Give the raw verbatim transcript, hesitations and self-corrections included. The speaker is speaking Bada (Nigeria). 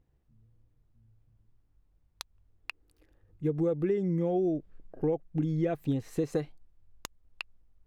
Ya bua blin nyou klok blia fian sese